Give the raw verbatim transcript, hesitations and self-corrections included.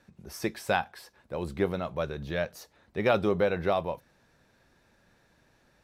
the six sacks that was given up by the Jets. They got to do a better job of